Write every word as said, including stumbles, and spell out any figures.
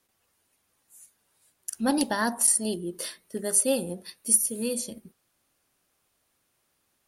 Many paths lead to the same destination.